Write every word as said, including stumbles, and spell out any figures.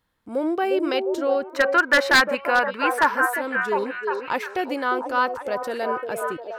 Mumbai metro चतुर्दशाधिक द्विसहस्रं जून् अष्ट दिनाङ्कात् प्रचलन् अस्ति।